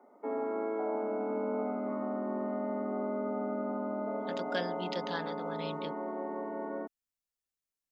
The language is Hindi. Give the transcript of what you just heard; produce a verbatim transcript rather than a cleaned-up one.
तो कल भी तो था ना तुम्हारा इंटरव्यू।